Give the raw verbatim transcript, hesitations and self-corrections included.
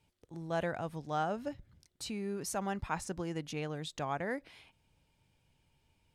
letter of love to someone, possibly the jailer's daughter.